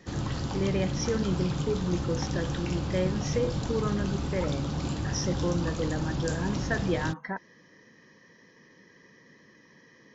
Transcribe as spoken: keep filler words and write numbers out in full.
Le reazioni del pubblico statunitense furono differenti a seconda della maggioranza bianca